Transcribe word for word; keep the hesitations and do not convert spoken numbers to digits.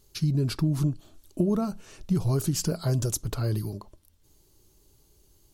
verschiedenen Stufen oder die häufigste Einsatzbeteiligung.